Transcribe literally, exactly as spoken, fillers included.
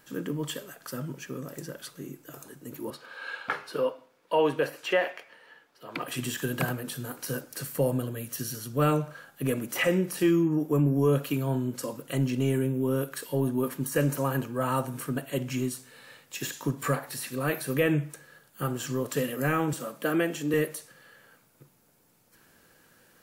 I'm going to double check that because I'm not sure that is actually that. I didn't think it was. So always best to check. So I'm actually just going to dimension that to, to four millimeters as well. Again, we tend to, when we're working on sort of engineering works, always work from centre lines rather than from edges. Just good practice if you like. So again, I'm just rotating it around. So I've dimensioned it.